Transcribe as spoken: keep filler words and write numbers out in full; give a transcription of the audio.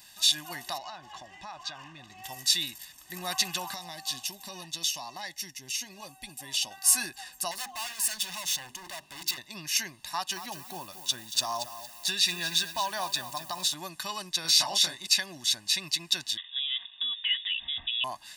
吃味道案恐怕将面临通缉。另外，镜周刊还指出，柯文哲耍赖拒绝讯问，并非首次。早在八月三十号首度到北检应讯，他就用过了这一招。知情人士爆料，检方当时问柯文哲少审一千五审庆金这纸。哦，